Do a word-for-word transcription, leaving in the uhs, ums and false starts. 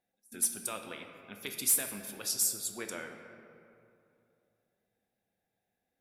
for Dudley, and fifty-seven Felicitas' widow.